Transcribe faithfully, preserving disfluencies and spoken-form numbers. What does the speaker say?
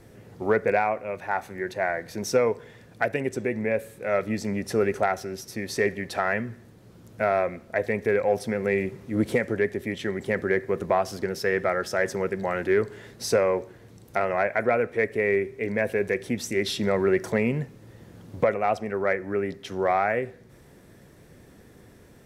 rip it out of half of your tags. And so I think it's a big myth of using utility classes to save you time. Um, I think that ultimately we can't predict the future, and we can't predict what the boss is going to say about our sites and what they want to do. So I don't know, I, I'd rather pick a, a method that keeps the H T M L really clean, but allows me to write really dry